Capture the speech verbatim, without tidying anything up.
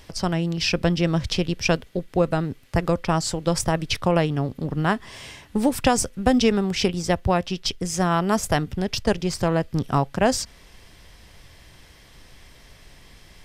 co najniższy będziemy chcieli przed upływem tego czasu dostawić kolejną urnę, wówczas będziemy musieli zapłacić za następny czterdziestoletni okres